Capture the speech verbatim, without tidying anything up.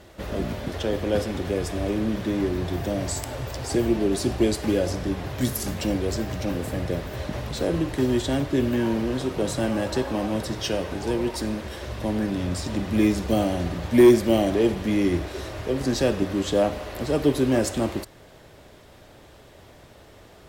I try equalizing the guys now. Even day with the dance. So everybody see press players, they beat the drum, they see the drum offend them. So I look away, Shante me, when so concern me, I check my multi track, there's everything coming in. See the Blaze Band, the Blaze Band, the F B A, everything shot the go shot. I start talk to me, I snap it.